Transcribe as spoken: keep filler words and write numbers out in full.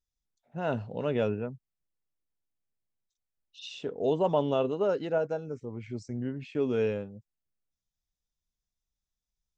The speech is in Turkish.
Heh, ona geleceğim. Şi- o zamanlarda da iradenle savaşıyorsun gibi bir şey oluyor yani.